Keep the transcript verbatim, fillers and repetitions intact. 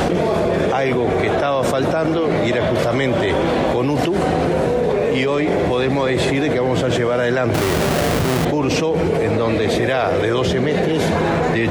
algo que estaba faltando y era justamente con U T U, y hoy podemos decir que vamos a llevar adelante un curso en donde será de dos semestres, de